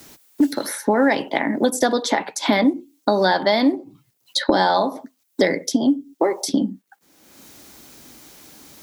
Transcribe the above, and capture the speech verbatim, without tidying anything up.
I'm going to put four right there. Let's double check. ten, eleven, twelve, thirteen, fourteen.